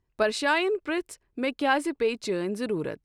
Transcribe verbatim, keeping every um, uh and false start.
پرشاین پرژھ مےٚ کیٛازِ پیٚیہِ چٲنۍ ضروٗرت۔